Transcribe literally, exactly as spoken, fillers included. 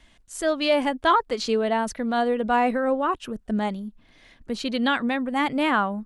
Sylvia had thought that she would ask her mother to buy her a watch with the money, but she did not remember that now.